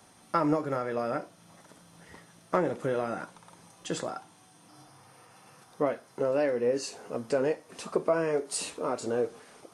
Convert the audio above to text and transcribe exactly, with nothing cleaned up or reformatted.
I'm not going to have it like that. I'm going to put it like that. Just like that. Right, now there it is. I've done it. It took about, I don't know,